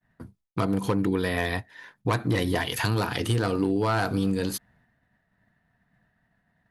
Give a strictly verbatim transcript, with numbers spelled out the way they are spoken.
มาเป็นคนดูแลวัดใหญ่ๆทั้งหลายที่เรารู้ว่ามีเงิน